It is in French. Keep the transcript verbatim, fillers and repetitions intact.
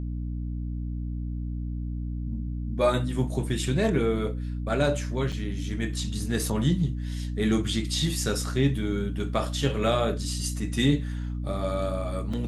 Bah, niveau professionnel, euh, bah là, tu vois, j'ai, j'ai mes petits business en ligne et l'objectif, ça serait de, de partir là d'ici cet été, euh,